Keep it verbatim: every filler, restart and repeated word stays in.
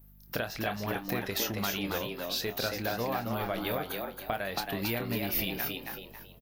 Tras la muerte de su marido, se trasladó a Nueva York para estudiar medicina.